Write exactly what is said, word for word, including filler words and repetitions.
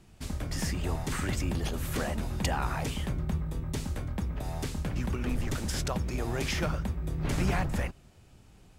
To see your pretty little friend die. You believe you can stop the erasure? The Advent